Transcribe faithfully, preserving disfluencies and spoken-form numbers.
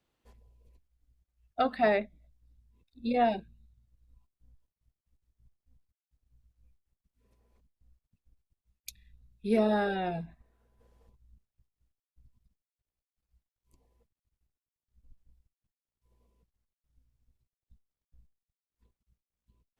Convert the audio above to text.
Okay. Yeah. Yeah.